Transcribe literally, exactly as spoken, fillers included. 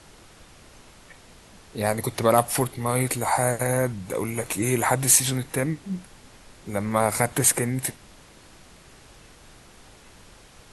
يعني كنت بلعب فورتنايت لحد اقول لك ايه، لحد السيزون التامن لما خدت سكنة